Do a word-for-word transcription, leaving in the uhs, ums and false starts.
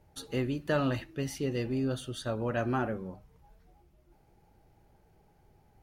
evitan la especie debido a su sabor amargo.